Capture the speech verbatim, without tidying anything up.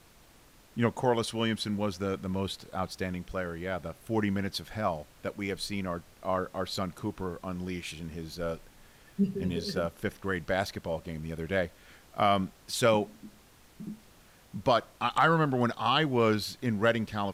You know, Corliss Williamson was the, the most outstanding player. Yeah, the forty minutes of hell that we have seen our, our, our son Cooper unleash in his uh, in his uh, fifth grade basketball game the other day. Um, so, but I, I remember when I was in Redding, California.